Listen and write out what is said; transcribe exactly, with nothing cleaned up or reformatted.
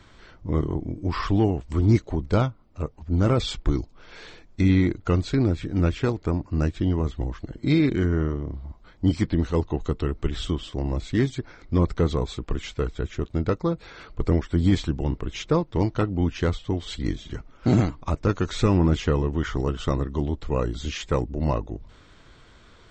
ушло в никуда, на распыл. И концы, начало там найти невозможно. И э, Никита Михалков, который присутствовал на съезде, но отказался прочитать отчетный доклад, потому что если бы он прочитал, то он как бы участвовал в съезде. Угу. А так как с самого начала вышел Александр Голутва и зачитал бумагу